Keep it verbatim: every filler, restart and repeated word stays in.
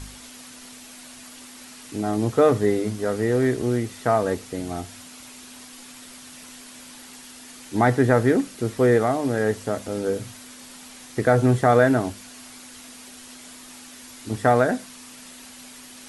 Não, nunca vi. Já vi os chalé que tem lá. Mas tu já viu? Tu foi lá onde é essa- onde é? Ficasse num chalé, não? Um chalé?